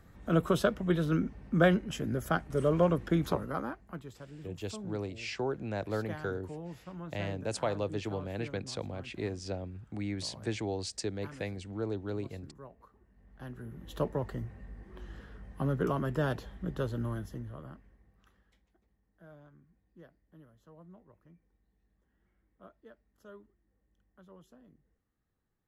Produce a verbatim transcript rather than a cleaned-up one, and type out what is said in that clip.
And of course, that probably doesn't mention the fact that a lot of people... Sorry about that. I just had a little... You know, just really shorten that learning curve. And that's why I love visual management so much, is um, we use visuals to make things really, really... In rock. Andrew, stop rocking. I'm a bit like my dad that does annoying things like that. Um, yeah, anyway, so I'm not rocking. Uh, yeah, so, as I was saying...